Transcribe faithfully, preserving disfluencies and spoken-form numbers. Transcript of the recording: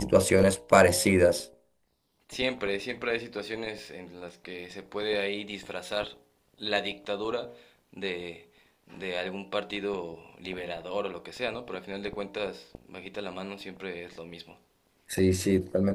situaciones parecidas. Siempre, siempre hay situaciones en las que se puede ahí disfrazar la dictadura de, de algún partido liberador o lo que sea, ¿no? Pero al final de cuentas, bajita la mano siempre es lo mismo. Sí, sí, totalmente.